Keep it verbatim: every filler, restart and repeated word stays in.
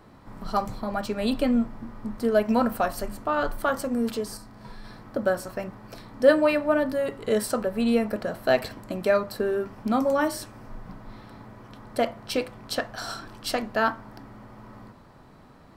how, how much you make. You can do like more than five seconds, but five seconds is just the best, I think. Then what you want to do is stop the video, go to effect, and go to normalize. Check, check, check, check that.